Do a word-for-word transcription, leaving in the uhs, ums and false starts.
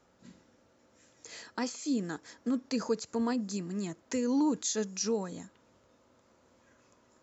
афина ну ты хоть помоги мне ты лучше джоя